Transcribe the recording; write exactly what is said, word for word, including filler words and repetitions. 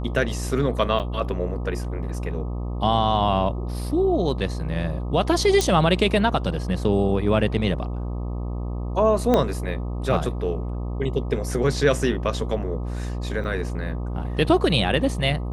いたりするのかなとも思ったりするんですけど。ああ、そうですね。私自身はあまり経験なかったですね、そう言われてみれば。ああ、そうなんですね。じゃあちょっと、はい、僕にとっても過ごしやすい場所かもしれないですね。はい、で特にあれですね。